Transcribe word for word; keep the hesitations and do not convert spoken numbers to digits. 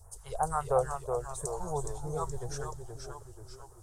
et Anindol se couvre de vignobles et de cheveux.